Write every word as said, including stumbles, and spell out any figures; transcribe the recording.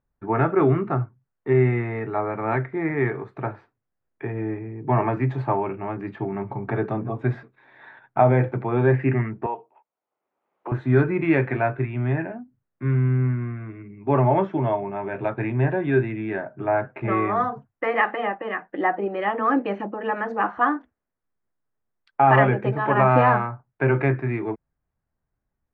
Buena pregunta. Eh, la verdad que, ostras, eh, bueno, me has dicho sabores, no me has dicho uno en concreto. Entonces, a ver, te puedo decir un top. Pues yo diría que la primera, mm, bueno, vamos uno a uno. A ver, la primera yo diría la que, No, espera, espera, espera. La primera no, empieza por la más baja ah, para vale, que empiezo tenga por gracia. la, pero ¿qué te digo?